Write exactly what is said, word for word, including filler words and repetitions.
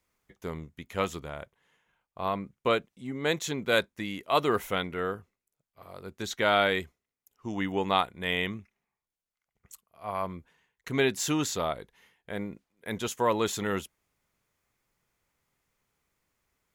victim because of that. Um, but you mentioned that the other offender, uh, that this guy, who we will not name, um, committed suicide. And and just for our listeners,